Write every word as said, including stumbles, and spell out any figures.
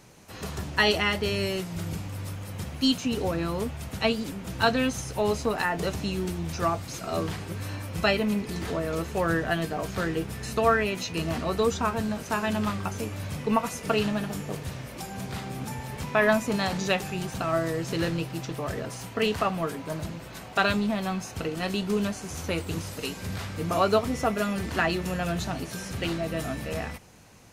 I added tea tree oil. I others also add a few drops of vitamin E oil for ano daw, for like storage, ganyan. Although sa akin, sa akin naman kasi, kung makaspray naman ako ito, parang sina Jeffree Star, sila Nikki Tutorials, spray pa more, ganun. Paramihan ng spray, naligo na sa setting spray. Diba? Although kasi sobrang layo mo naman siyang isa-spray na ganun, kaya